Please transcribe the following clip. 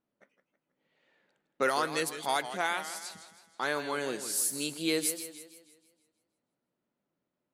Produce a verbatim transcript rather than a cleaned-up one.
But on this podcast, I am one of the sneakiest